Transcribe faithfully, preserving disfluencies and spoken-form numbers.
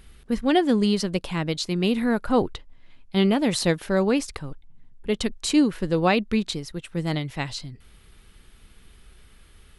With one of the leaves of the cabbage they made her a coat, and another served for a waistcoat, but it took two for the wide breeches which were then in fashion.